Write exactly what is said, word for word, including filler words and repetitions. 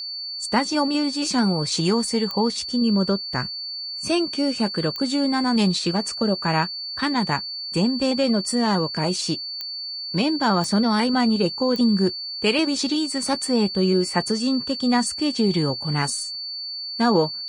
スタジオミュージシャンを使用する方式に戻った。せんきゅうひゃくろくじゅうななねんしがつ頃からカナダ、全米でのツアーを開始。メンバーはその合間にレコーディング、テレビシリーズ撮影という殺人的なスケジュールをこなす。なお、